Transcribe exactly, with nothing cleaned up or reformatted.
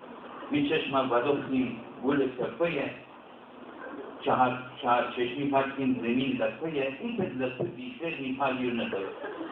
میچشمم ودخنی گل صفیه چهار چهار چشمی پرکین زمین دستیه این که دست بیشتر میپا گیر نداره